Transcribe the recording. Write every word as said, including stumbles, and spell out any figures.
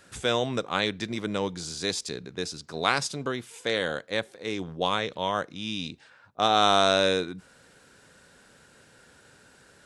film that I didn't even know existed. This is Glastonbury Fair, F A Y R E. Uh...